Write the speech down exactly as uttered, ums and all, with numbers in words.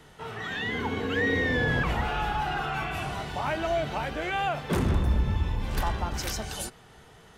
擺樓去排隊啊！八百尺膝頭。